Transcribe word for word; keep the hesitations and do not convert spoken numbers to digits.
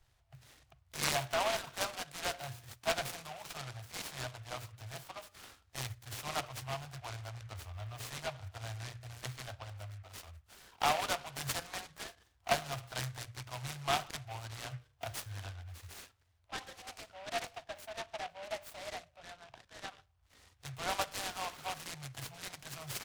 Y hasta ahora los que han retirado, están haciendo uso del beneficio y han retirado sus teléfonos, este, son aproximadamente cuarenta mil personas. No sigan, pero están en el de las cuarenta mil personas. Ahora potencialmente hay unos treinta y pico mil más que podrían acceder al beneficio. ¿Cuánto tienen que cobrar estas personas para poder acceder al programa? El programa, el programa tiene dos, dos límites. Un límite son